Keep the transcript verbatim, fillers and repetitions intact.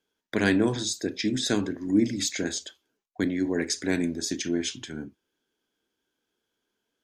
But I noticed that you sounded really stressed when you were explaining the situation to him.